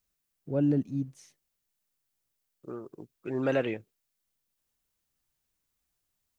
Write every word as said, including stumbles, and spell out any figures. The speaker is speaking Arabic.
ولا الايدز؟ مم، الملاريا.